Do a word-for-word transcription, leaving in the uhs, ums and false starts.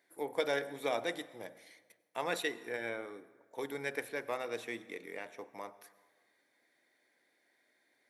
O kadar uzağa da gitme. Ama şey e, koyduğun hedefler bana da şey geliyor. Yani çok mant